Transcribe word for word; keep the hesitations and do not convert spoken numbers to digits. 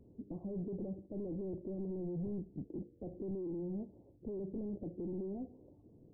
बाहर जो दरख्त पर लगे होते हैं मैंने वही पत्ते ले लिए हैं, थोड़े से मैंने पत्ते लिए हैं